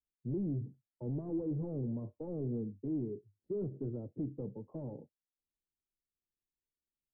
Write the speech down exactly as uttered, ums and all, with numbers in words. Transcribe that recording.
Me, on my way home, my phone went dead just as I picked up a call.